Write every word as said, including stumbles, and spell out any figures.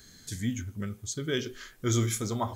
Esse vídeo, recomendo que você veja. Eu resolvi fazer uma